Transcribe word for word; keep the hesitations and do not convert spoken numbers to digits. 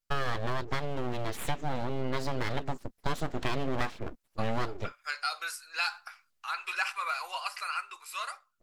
اه اللي هو ده اللي ينسفه ويقوم نازل مقلبه في الطاسه وتعمل له لحمه فهو ده. بس لا عنده اللحمه بقى، هو اصلا عنده جزاره